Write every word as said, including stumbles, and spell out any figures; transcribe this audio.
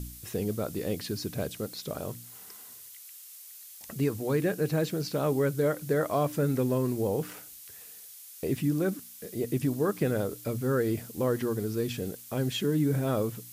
thing about the anxious attachment style. The avoidant attachment style, where they're they're often the lone wolf. If you live, if you work in a, a very large organization, I'm sure you have